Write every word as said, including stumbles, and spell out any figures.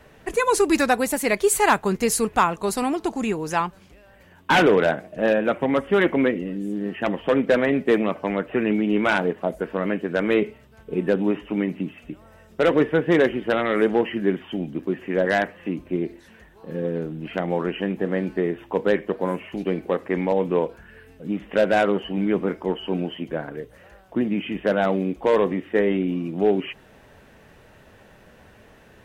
Partiamo subito da questa sera. Chi sarà con te sul palco? Sono molto curiosa. Allora, eh, la formazione, come diciamo, solitamente è una formazione minimale fatta solamente da me e da due strumentisti, però questa sera ci saranno le Voci del Sud, questi ragazzi che eh, diciamo ho recentemente scoperto, conosciuto, in qualche modo instradato sul mio percorso musicale. Quindi ci sarà un coro di sei voci